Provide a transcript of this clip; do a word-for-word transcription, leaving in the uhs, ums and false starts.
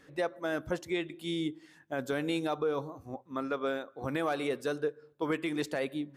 First grade की joining अब मतलब होने वाली है जल्द, तो वेटिंग लिस्ट आएगी।